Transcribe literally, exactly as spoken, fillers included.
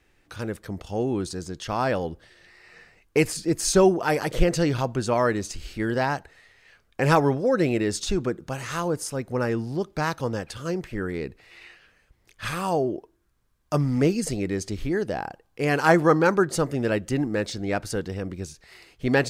kind of composed as a child. It's it's so I, I can't tell you how bizarre it is to hear that and how rewarding it is too, but but how it's like when I look back on that time period, how amazing it is to hear that. And I remembered something that I didn't mention in the episode to him because he mentioned